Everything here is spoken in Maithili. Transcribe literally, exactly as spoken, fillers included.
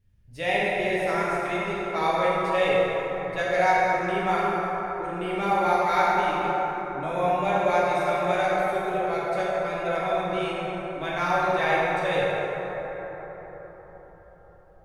जैन के सांस्कृतिक पाबनि छै जकरा पूर्णिमा, पूर्णिमा वा कार्तिक, नवम्बर वा दिसम्बरक शुक्ल पक्षक पन्द्रहम दिन मनाओल जाइत छै।